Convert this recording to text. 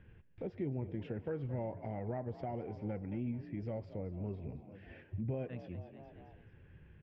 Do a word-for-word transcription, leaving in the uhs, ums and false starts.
Let's get one thing straight. First of all, uh, Robert Saleh is Lebanese. He's also a Muslim. But Thank you.